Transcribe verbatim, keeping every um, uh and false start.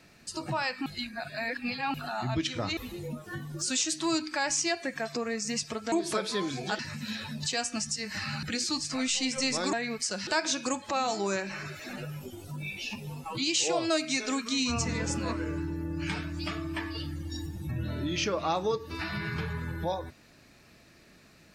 Вступает и хмелям объявление. Существуют кассеты, которые здесь продаются. В частности, присутствующие здесь продаются. Также группа Алоэ. И еще О. многие другие интересные. Еще, а вот...